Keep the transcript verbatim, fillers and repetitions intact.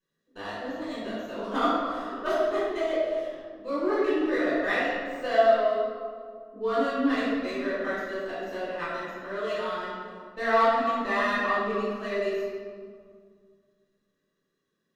That doesn't end up so well, but we're working through it, right? So, one of my favorite parts of this episode happens early on. They're all coming back, all giving Claire these